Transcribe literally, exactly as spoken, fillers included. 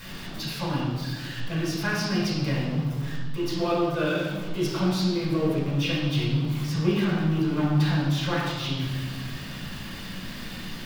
to find. And it's a fascinating game. It's one that is constantly evolving and changing, so we kind of need a long-term strategy